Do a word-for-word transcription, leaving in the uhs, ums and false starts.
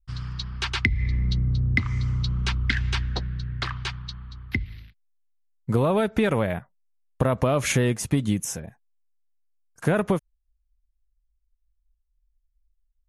Глава первая. Пропавшая экспедиция. Карпов